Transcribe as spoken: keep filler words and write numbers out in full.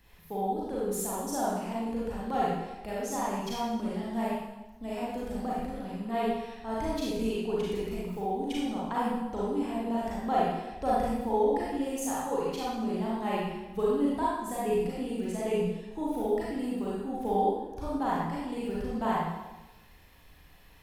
phố từ sáu giờ ngày hai mươi tư tháng bảy kéo dài trong mười lăm ngày. Ngày hai mươi tư tháng bảy tức là ngày hôm nay, à, theo chỉ thị của Chủ tịch thành phố Chu Ngọc Anh, tối ngày hai mươi ba tháng bảy, toàn thành phố cách ly xã hội trong mười lăm ngày với nguyên tắc gia đình cách ly với gia đình, khu phố cách ly với khu phố, thôn bản cách ly với thôn bản.